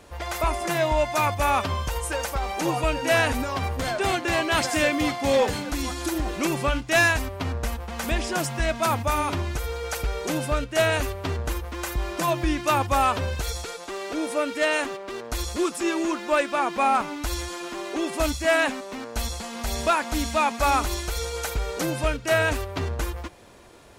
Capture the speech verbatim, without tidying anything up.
Pas fléau papa. Nous vendons, tendez n'acheter micro. Nous vendons, méchanceté papa. Nous vendons, Toby papa. Nous vendons, Woody Woodboy papa. Nous vendons, Baki papa. Nous vendons.